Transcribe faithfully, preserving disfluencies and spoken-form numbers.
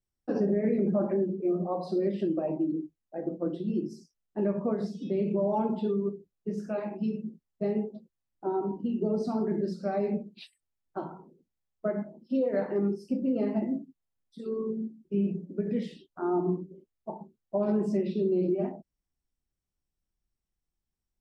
That's a very important you know, observation by the by the Portuguese. And of course, they go on to describe, he then um, he goes on to describe, uh, but here I'm skipping ahead to the British um, organization in India.